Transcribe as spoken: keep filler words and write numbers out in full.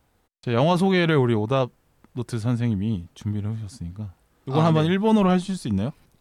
영화 소개를 우리 오답노트 선생님이 준비를 해주셨으니까 이걸 아, 한번 네. 일본어로 하실 수 있나요?